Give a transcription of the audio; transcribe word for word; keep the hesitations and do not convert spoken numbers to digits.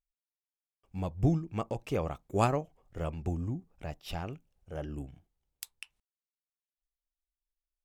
Mabul ma okiewo rakwaro, rambulu, rachal, ralum.